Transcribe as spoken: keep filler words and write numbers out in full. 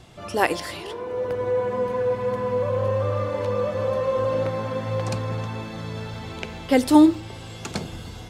تلاقي الخير. كلثوم